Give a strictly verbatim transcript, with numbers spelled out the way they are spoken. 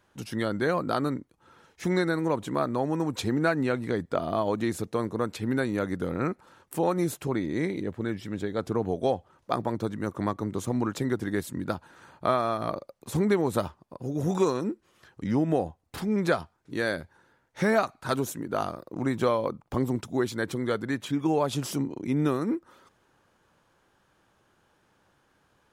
중요한데요. 나는 흉내내는 건 없지만 너무너무 재미난 이야기가 있다. 어제 있었던 그런 재미난 이야기들, 퍼니 스토리 예, 보내주시면 저희가 들어보고 빵빵 터지면 그만큼 또 선물을 챙겨드리겠습니다. 아, 성대모사 혹은 유머, 풍자, 예, 해악 다 좋습니다. 우리 저 방송 듣고 계신 애청자들이 즐거워하실 수 있는